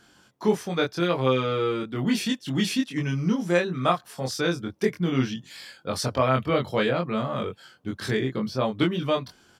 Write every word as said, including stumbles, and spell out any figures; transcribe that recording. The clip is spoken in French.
cofondateur euh, de WeFit. WeFit, une nouvelle marque française de technologie. Alors ça paraît un peu incroyable hein, de créer comme ça en deux mille vingt-trois